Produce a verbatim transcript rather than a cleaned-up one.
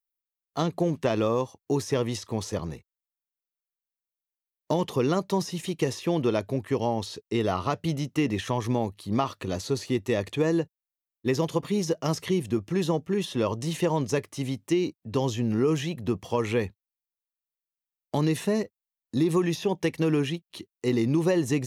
incombent alors aux services concernés. Entre l'intensification de la concurrence et la rapidité des changements qui marquent la société actuelle, les entreprises inscrivent de plus en plus leurs différentes activités dans une logique de projet. En effet, l'évolution technologique et les nouvelles exigences